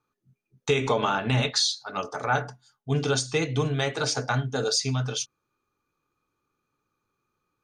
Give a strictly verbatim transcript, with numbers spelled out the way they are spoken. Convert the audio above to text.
Té com a annex, en el terrat, un traster d'un metre setanta decímetres cúbics.